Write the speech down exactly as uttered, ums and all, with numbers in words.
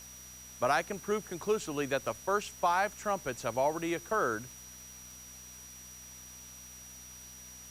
But I can prove conclusively that the first five trumpets have already occurred.